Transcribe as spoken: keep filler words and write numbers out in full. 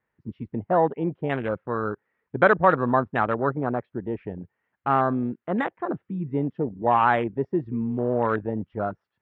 and she's been held in Canada for the better part of a month now. They're working on extradition. Um, and that kind of feeds into why this is more than just